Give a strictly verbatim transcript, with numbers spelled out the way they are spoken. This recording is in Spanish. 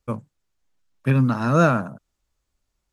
Pero nada,